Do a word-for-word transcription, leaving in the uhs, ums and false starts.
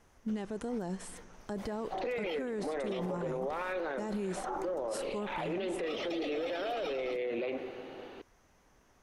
Nevertheless, a doubt occurs to your mind, that is, Scorpions.